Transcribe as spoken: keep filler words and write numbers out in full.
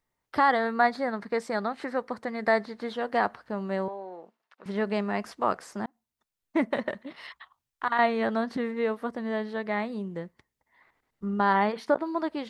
Cara, eu imagino, porque assim, eu não tive a oportunidade de jogar, porque o meu videogame é o Xbox, né? Aí eu não tive a oportunidade de jogar ainda. Mas todo mundo que